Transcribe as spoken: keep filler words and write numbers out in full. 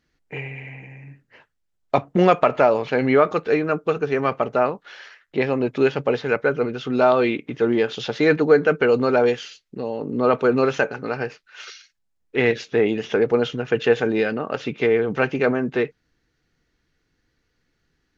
Eh, a- un apartado. O sea, en mi banco hay una cosa que se llama apartado, que es donde tú desapareces la plata, metes a un lado y, y te olvidas. O sea, sigue en tu cuenta, pero no la ves. No, no la puedes, no la sacas, no la ves. Este, y le le pones una fecha de salida, ¿no? Así que prácticamente